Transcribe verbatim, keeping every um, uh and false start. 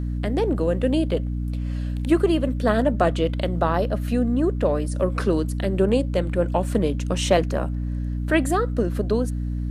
and then go and donate it. You could even plan a budget and buy a few new toys or clothes and donate them to an orphanage or shelter. For example, for those